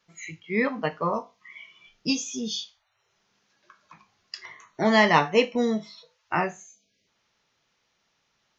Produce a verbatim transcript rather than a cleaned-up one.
futur, d'accord? Ici, on a la réponse à